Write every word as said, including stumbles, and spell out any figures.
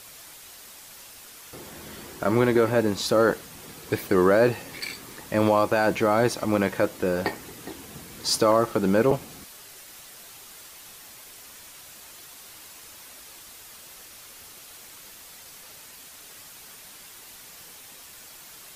I'm going to go ahead and start with the red, and while that dries I'm going to cut the star for the middle.